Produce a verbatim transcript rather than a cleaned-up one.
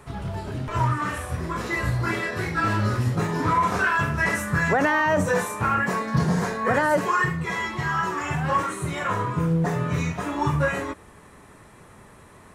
Buenas. Buenas.